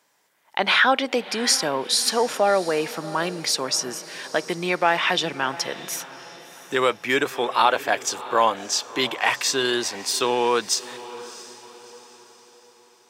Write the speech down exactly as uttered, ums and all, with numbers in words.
And how did they do so so far away from mining sources like the nearby Hajar Mountains? There were beautiful artifacts of bronze, big axes and swords.